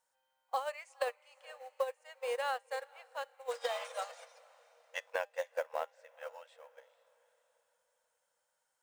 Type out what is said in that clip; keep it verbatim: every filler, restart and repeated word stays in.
और इस लड़की के ऊपर से मेरा असर भी खत्म हो जाएगा। इतना कहकर मानसी बेहोश हो गई।